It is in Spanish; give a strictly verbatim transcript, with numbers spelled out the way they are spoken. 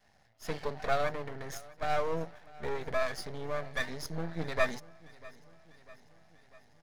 se encontraban en un estado de degradación y vandalismo generalizado.